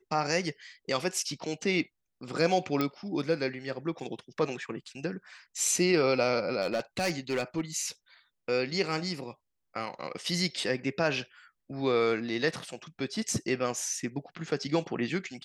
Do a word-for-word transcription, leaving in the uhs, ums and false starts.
pareil. Et en fait, ce qui comptait vraiment pour le coup, au-delà de la lumière bleue qu'on ne retrouve pas donc sur les Kindle, c'est euh, la, la, la taille de la police. Euh, lire un livre un, un, physique avec des pages où euh, les lettres sont toutes petites, et ben c'est beaucoup plus fatigant pour les yeux qu'une